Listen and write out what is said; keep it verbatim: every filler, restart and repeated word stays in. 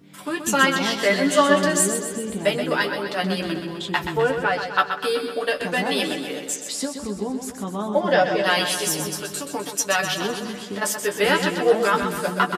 frühzeitig stellen solltest, wenn du ein Unternehmen erfolgreich abgeben oder übernehmen willst. Oder vielleicht ist unsere Zukunftswerkstatt das bewährte Programm für